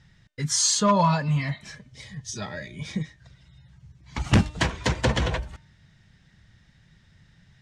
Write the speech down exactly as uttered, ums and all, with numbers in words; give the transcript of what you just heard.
It's so hot in here. Sorry.